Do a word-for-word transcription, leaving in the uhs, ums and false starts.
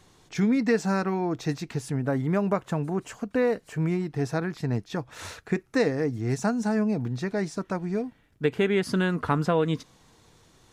주미대사로 재직했습니다. 이명박 정부 초대 주미대사를 지냈죠. 그때 예산 사용에 문제가 있었다고요? 네, 케이비에스는 감사원이